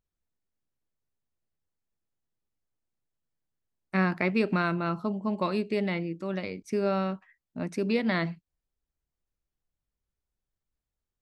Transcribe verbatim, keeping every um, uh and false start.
À, cái việc mà mà không không có ưu tiên này thì tôi lại chưa ờ, chưa biết này.